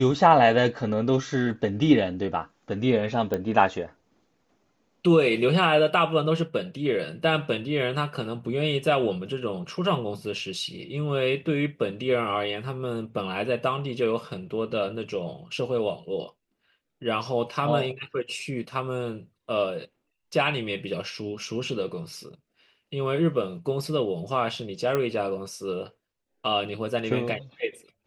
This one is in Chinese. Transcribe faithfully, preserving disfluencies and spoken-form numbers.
留下来的可能都是本地人，对吧？本地人上本地大学。对，留下来的大部分都是本地人，但本地人他可能不愿意在我们这种初创公司实习，因为对于本地人而言，他们本来在当地就有很多的那种社会网络，然后他们应哦，该会去他们呃家里面比较熟熟识的公司，因为日本公司的文化是你加入一家公司，呃，你会在那边干就一辈子。